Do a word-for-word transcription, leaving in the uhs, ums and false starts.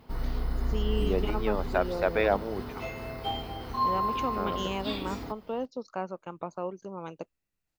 Y Sí, el yo no niño se, ap- confío, se de apega verdad. mucho. Me da mucho No, no, miedo y más con todos estos casos que han pasado últimamente.